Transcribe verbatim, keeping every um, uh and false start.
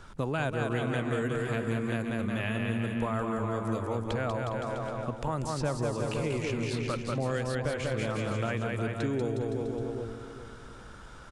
The latter remembered having met the man in the barroom of the hotel upon several occasions, but more especially on the night of the duel.